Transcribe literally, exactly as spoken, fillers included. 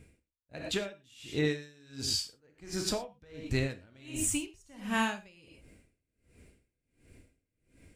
that judge is, because it's all baked in. I mean, he seems to have a